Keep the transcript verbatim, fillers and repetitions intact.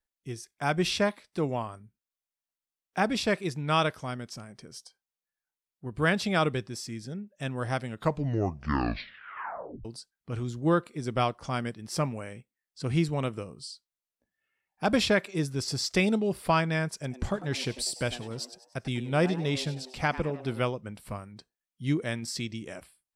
is Abhishek Dhawan. Abhishek is not a climate scientist. We're branching out a bit this season, and we're having a couple more guests, but whose work is about climate in some way, so he's one of those. Abhishek is the Sustainable Finance and, and Partnerships Specialist at the United, United Nations Capital Development Fund, U N C D F.